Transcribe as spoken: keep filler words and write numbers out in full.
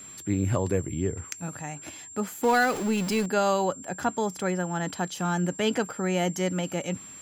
It's being held every year. Okay. Before we do go, a couple of stories I want to touch on. The Bank of Korea did make a